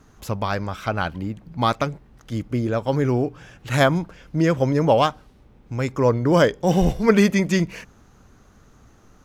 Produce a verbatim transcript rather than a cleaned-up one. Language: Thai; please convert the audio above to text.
สบายมาขนาดนี้มาตั้งกี่ปีแล้วก็ไม่รู้แถมเมียผมยังบอกว่าไม่กลนด้วยโอ้มันดีจริงๆ